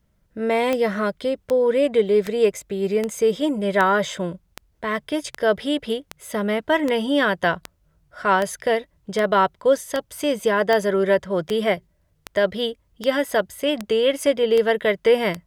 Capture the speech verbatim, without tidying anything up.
मैं यहाँ के पूरे डिलीवरी एक्सपीरियंस से ही निराश हूँ। पैकेज कभी भी समय पर नहीं आता, खासकर जब आपको सबसे ज्यादा ज़रूरत होती है, तभी यह सबसे देर से डिलीवर करते हैं।